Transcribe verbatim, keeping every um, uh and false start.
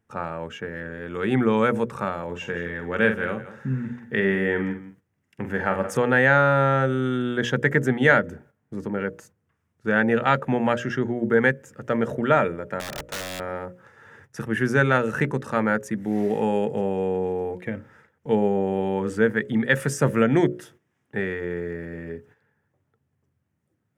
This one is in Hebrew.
או שאלוהים לא אוהב אותך, או ש-whatever, והרצון היה לשתק את זה מיד. זאת אומרת, זה היה נראה כמו משהו שהוא באמת, אתה מחולל, אתה, אתה צריך בשביל זה להרחיק אותך מהציבור, או, או, כן. או זה, ועם אפס סבלנות,